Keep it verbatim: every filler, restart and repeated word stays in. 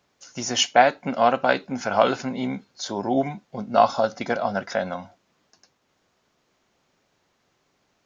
Diese späten Arbeiten verhalfen ihm zu Ruhm und nachhaltiger Anerkennung.